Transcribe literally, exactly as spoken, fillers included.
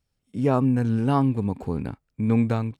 ꯌꯥꯝꯅ ꯂꯥꯡꯕ ꯃꯈꯣꯜꯅ ꯅꯨꯡꯗꯥꯡ